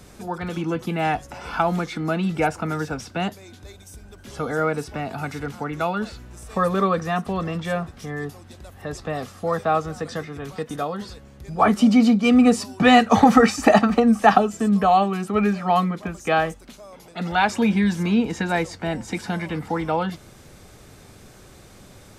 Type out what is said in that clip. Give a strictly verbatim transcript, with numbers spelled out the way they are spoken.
we're going to be looking at how much money Gas Club members have spent. So Arrowhead has spent one hundred forty dollars. For a little example, Ninja here has spent four thousand six hundred fifty dollars. Y T G G Gaming has spent over seven thousand dollars. What is wrong with this guy? And lastly, here's me. It says I spent six hundred forty dollars.